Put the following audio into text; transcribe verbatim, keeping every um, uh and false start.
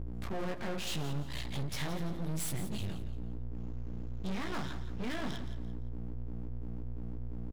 report our show and tell them we sent you. Yeah, yeah.